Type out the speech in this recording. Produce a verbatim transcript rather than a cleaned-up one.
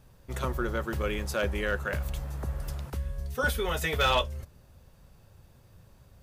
and comfort of everybody inside the aircraft. First, we want to think about